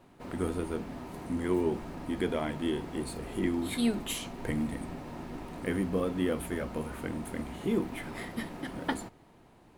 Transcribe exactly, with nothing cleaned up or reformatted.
because of the mural, you get the idea, it's a huge, huge. painting. Everybody are feel about the same thing, huge.